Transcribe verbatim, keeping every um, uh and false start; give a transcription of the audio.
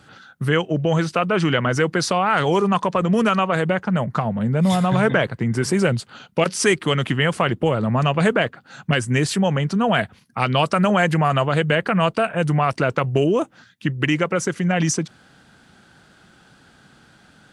ver o bom resultado da Júlia. Mas aí o pessoal, ah, ouro na Copa do Mundo é a nova Rebeca? Não, calma, ainda não é a nova Rebeca, tem dezesseis anos. Pode ser que o ano que vem eu fale, pô, ela é uma nova Rebeca. Mas neste momento não é. A nota não é de uma nova Rebeca, a nota é de uma atleta boa que briga para ser finalista de...